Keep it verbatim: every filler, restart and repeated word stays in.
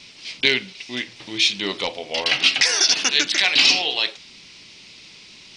Dude, we we should do a couple more. It's kind of cool, like.